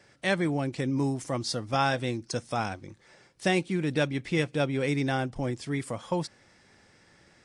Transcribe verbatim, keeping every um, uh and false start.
everyone can move from surviving to thriving. Thank you to W P F W eighty-nine point three for hosting.